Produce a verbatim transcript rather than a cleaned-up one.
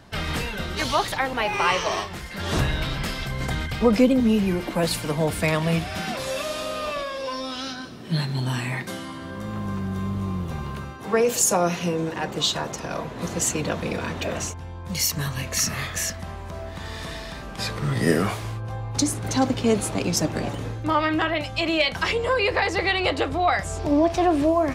Your books are my Bible. We're getting media requests for the whole family. And I'm a liar. Rafe saw him at the chateau with a C W actress. You smell like sex. Screw you. Just tell the kids that you're separated. Mom, I'm not an idiot. I know you guys are getting a divorce. What's a divorce?